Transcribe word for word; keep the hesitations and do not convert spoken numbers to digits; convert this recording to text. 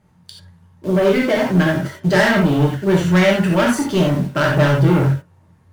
Later that month, Diomed was rammed once again by Baldur.